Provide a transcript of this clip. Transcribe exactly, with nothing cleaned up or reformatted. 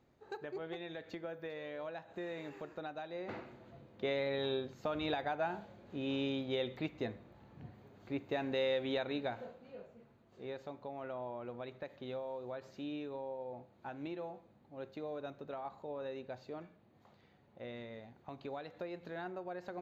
Después vienen los chicos de Holaste en Puerto Natales, que es el Sony, la Cata y, y el Cristian. Cristian de Villarrica. Ellos son como los, los baristas que yo igual sigo, admiro, como los chicos de tanto trabajo, dedicación. Eh, aunque igual estoy entrenando para esa